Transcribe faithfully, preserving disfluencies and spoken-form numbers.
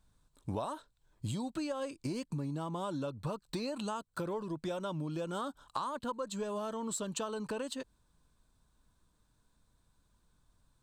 વાહ! યુ.પી.આઈ. એક મહિનામાં લગભગ તેર લાખ કરોડ રૂપિયાના મૂલ્યના આઠ અબજ વ્યવહારોનું સંચાલન કરે છે.